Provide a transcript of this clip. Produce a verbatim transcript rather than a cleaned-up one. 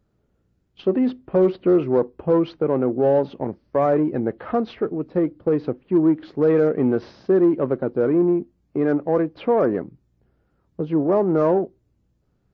So these posters were posted on the walls on Friday, and the concert would take place a few weeks later in the city of Ekaterini in an auditorium. As you well know,